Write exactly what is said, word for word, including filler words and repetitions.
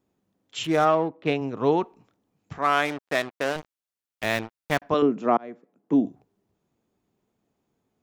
Cheow Keng Road, Prime Centre, and Keppel Drive two.